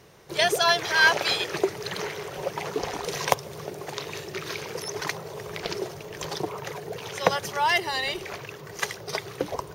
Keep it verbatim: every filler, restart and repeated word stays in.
Yes, I'm happy. So let's ride, honey.